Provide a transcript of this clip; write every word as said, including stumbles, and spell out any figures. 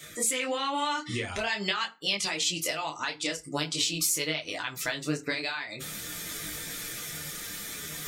to say Wawa. Yeah. But I'm not anti-Sheetz at all. I just went to Sheetz today. I'm friends with Greg Iron.